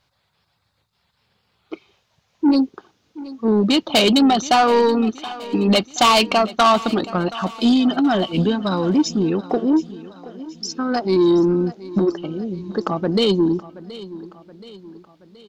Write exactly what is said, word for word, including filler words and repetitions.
Nhưng ừ, biết thế nhưng mà sao đẹp trai cao to xong lại còn lại học y nữa mà lại đưa vào list người yêu cũ? Sao lại bù thế? Tôi có vấn đề gì?